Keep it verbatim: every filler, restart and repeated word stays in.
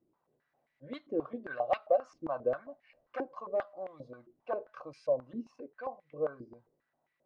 huit rue de la Rapace, Madame, quatre-vingt-onze, quatre cent dix, Corbreuse.